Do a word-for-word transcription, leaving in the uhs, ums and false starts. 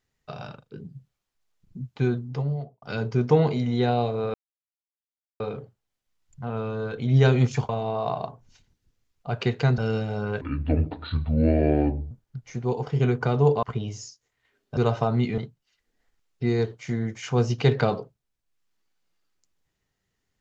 Euh, dedans, euh, dedans, il y a, euh, euh, il y a une sur à, à quelqu'un. Euh, Et donc, tu dois... tu dois offrir le cadeau à prise de la famille unie. Et tu choisis quel cadeau.